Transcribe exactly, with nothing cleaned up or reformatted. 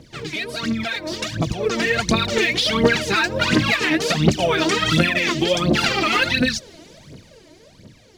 Get some Max, I put them in a pot, make sure it's hot. You add some oil, let it boil.